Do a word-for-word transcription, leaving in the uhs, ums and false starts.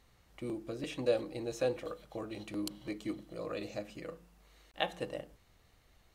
to position them in the center according to the cube we already have here. After that,